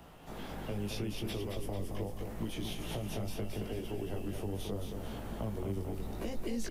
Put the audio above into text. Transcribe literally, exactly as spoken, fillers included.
And you sleep until about five o'clock, which is fantastic compared to what we had before, so unbelievable. It is